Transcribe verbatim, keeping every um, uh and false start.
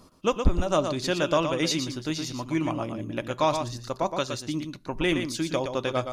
Lõppev nädal tõi selle talve esimese tõsisema külmalaine, millega kaasnesid ka pakkasest tingitud probleemid sõiduautodega